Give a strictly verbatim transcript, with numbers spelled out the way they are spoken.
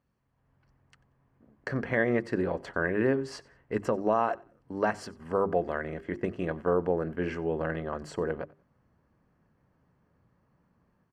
comparing it to the alternatives, it's a lot less verbal learning if you're thinking of verbal and visual learning on sort of a